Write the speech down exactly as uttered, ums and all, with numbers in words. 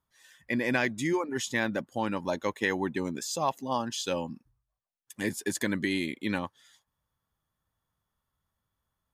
And and I do understand that point of like, okay, we're doing the soft launch, so it's it's going to be, you know,